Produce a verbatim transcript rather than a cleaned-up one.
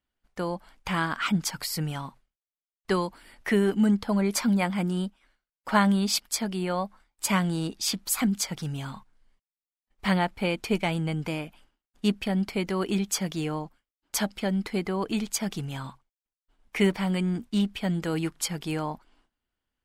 또 다 한 척수며 또 그 문통을 청량하니 광이 십척이요 장이 십삼척이며 방 앞에 퇴가 있는데 이편 퇴도 일척이요 저편 퇴도 일척이며 그 방은 이편도 육척이요